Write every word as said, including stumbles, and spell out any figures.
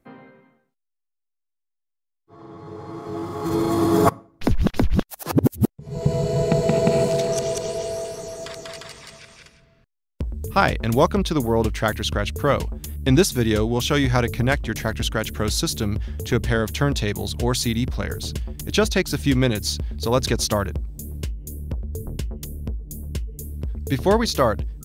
Hi, and welcome to the world of Tractor Scratch Pro. In this video, we'll show you how to connect your Tractor Scratch Pro system to a pair of turntables or C D players. It just takes a few minutes, so let's get started. Before we start,